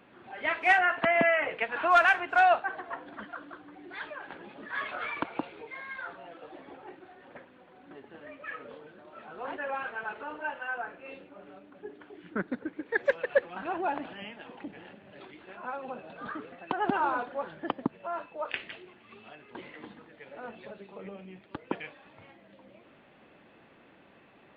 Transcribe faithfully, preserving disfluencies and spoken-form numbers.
¡Allá quédate! ¡Que se suba el árbitro! ¿A dónde van? A la sombra nada, aquí. Agua. Agua. Agua. Agua. Agua de colonia.